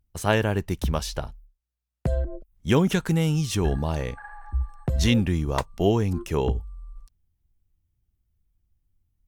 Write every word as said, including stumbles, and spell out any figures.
支えられてきました。よんひゃくねん以上前、人類は望遠鏡